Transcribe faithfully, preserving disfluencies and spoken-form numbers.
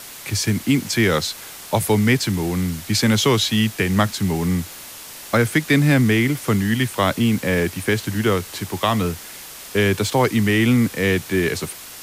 kan sende ind til os og få med til månen. Vi sender så at sige Danmark til månen. Og jeg fik den her mail for nylig fra en af de faste lyttere til programmet. Der står i mailen, at altså